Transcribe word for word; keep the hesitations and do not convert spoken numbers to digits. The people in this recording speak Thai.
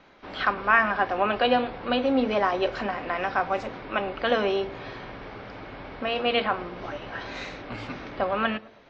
ทำบ้างนะคะแต่ว่ามันก็ยังไม่ได้มีเวลาเยอะขนาดนั้นนะคะเพราะมันก็เลยไม่ไม่ได้ทำบ่อยค่ะแต่ว่ามัน